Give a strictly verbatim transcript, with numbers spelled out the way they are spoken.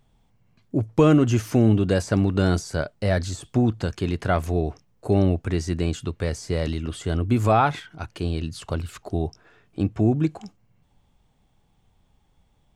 O pano de fundo dessa mudança é a disputa que ele travou com o presidente do P S L, Luciano Bivar, a quem ele desqualificou em público.